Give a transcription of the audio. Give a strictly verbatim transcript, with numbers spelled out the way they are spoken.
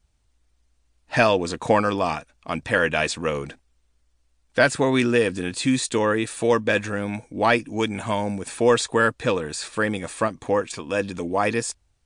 Hell was a corner lot on Paradise Road. That's where we lived in a two-story, four-bedroom, white wooden home with four square pillars framing a front porch that led to the widest,